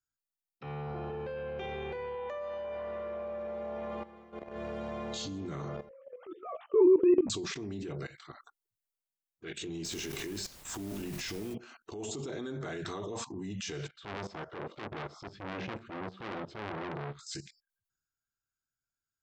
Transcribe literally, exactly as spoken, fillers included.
China Social Media Beitrag. Der chinesische Christ Fu Lichun postete einen Beitrag auf WeChat zu einer Sache auf dem Platz des himmlischen Friedens von neunzehnhundertneunundachtzig.